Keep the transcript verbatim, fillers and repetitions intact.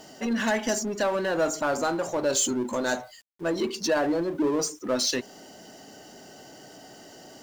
این هر کس میتواند از فرزند خودش شروع کند و یک جریان درست را شکل